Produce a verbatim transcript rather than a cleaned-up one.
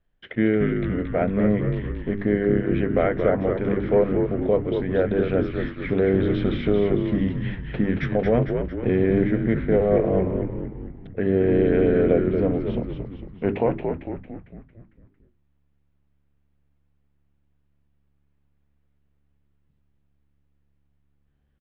que je ne veux pas né et que j'ai pas accès à mon téléphone. Pourquoi? Parce qu'il y a des gens sur les réseaux sociaux qui, qui tu comprends? Et je préfère euh, et la deuxième option. Et toi?